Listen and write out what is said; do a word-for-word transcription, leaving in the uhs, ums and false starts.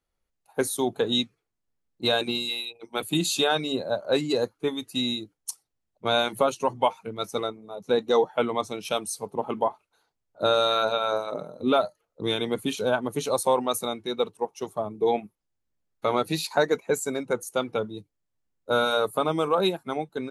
تحسه كئيب يعني. مفيش يعني اي اكتيفيتي. ما ينفعش تروح بحر مثلا، تلاقي الجو حلو مثلا شمس فتروح البحر. آه لا، يعني مفيش مفيش آثار مثلا تقدر تروح تشوفها عندهم. فما فيش حاجة تحس ان انت تستمتع بيها. آه فانا من رأيي احنا ممكن